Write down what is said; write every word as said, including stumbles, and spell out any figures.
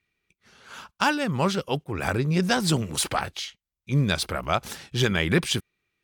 Ale może okulary nie dadzą mu spać. Inna sprawa, że najlepszy